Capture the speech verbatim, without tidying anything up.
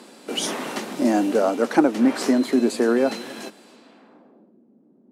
And uh, they're kind of mixed in through this area.